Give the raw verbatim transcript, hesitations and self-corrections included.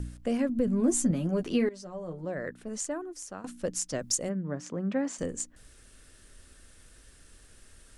They have been listening with ears all alert for the sound of soft footsteps and rustling dresses.